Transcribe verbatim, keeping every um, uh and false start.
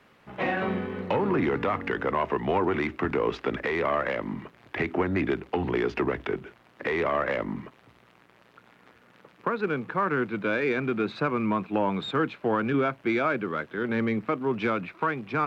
Only your doctor can offer more relief per dose than A R M. Take when needed, only as directed. A R M. President Carter today ended a seven-month-long search for a new F B I director, naming federal judge Frank Johnson